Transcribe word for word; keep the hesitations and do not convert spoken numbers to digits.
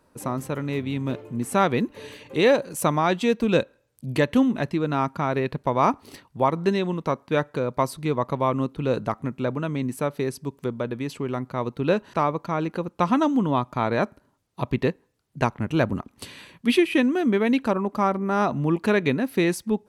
සංසරණය වීම නිසාවෙන් එය සමාජය තුළ ගැටුම් ඇතිවන ආකාරයට පවා වර්ධනය වුණු තත්වයක් පසුගිය වකවානුව තුළ දක්නට ලැබුණා. මේ නිසා Facebook වෙබ් අඩවිය ශ්‍රී ලංකාව තුළ తాවකාලිකව තහනම් වුණු ආකාරයත් අපිට දක්නට ලැබුණා. විශේෂයෙන්ම මෙවැනි කරුණු කාරණා මුල් කරගෙන Facebook